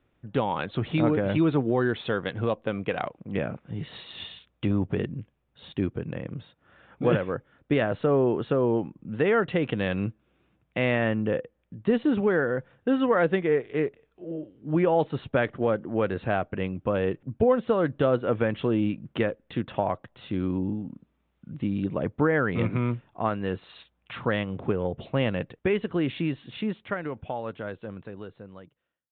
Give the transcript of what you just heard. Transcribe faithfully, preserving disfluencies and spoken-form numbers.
Dawn. So he okay. was he was a warrior servant who helped them get out. Yeah, these stupid, stupid names. Whatever. But yeah, so so they are taken in, and this is where this is where I think it, it, we all suspect what, what is happening. But Bornsteller does eventually get to talk to the librarian mm-hmm. on this tranquil planet. Basically, she's she's trying to apologize to him and say, "Listen, like."